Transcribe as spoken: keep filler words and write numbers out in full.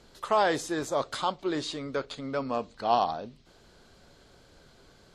Christ is accomplishing the kingdom of God,